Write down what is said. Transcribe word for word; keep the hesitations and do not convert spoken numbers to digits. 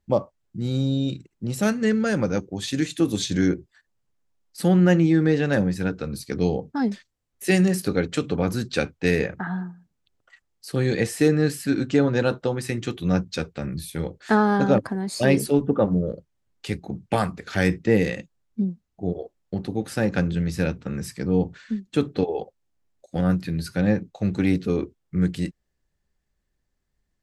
まあ、に、に、さんねんまえまではこう知る人ぞ知る、そんなに有名じゃないお店だったんですけど、はい。エスエヌエス とかでちょっとバズっちゃって、あそういう エスエヌエス 受けを狙ったお店にちょっとなっちゃったんですよ。あ、あだからあ、悲しい。内装とかも結構バンって変えて、うん、こう男臭い感じの店だったんですけど、うん、ちょっと、こうなんていうんですかね、コンクリート向き